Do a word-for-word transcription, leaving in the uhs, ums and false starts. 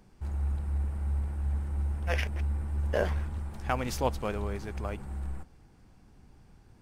Yeah. How many slots, by the way? Is it like